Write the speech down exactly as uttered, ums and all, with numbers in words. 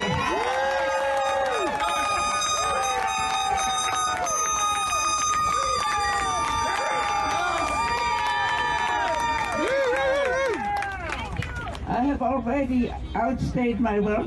I have already outstayed my welcome.